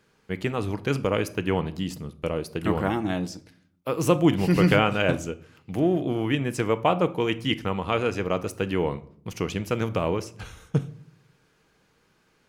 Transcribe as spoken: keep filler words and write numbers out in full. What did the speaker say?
Які нас гурти збирають стадіони, дійсно збирають стадіони. Океан Ельзи. Забудьмо про Океан Ельзи. Був у Вінниці випадок, коли Тік намагався зібрати стадіон. Ну що ж, їм це не вдалося.